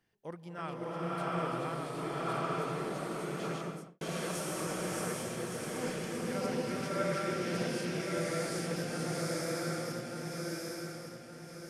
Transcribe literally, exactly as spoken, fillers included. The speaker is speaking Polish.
Oryginalny.